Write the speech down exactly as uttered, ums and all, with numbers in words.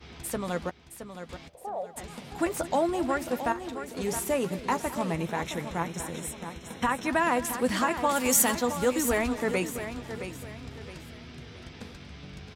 Similar brand. Similar brand. Quince only works with factories that use safe and ethical manufacturing practices. Pack your bags with high-quality essentials you'll be wearing for basic.